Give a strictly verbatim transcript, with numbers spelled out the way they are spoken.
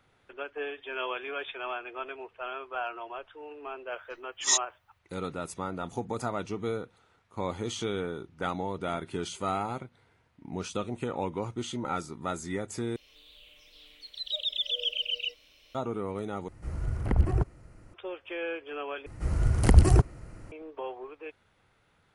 خدمت جناب عالی و شنوندگان محترم برنامه‌تون، من در خدمت شما هستم. ارادتمندم. خب با توجه به کاهش دما در کشور مشتاقیم که آگاه بشیم از وضعیت قرار آقای نواری. طور که جناب عالی این با ورود